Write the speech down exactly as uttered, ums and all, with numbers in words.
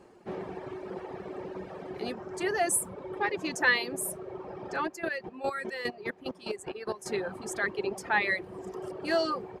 And you do this quite a few times. Don't do it more than your pinky is able to. If you start getting tired, you'll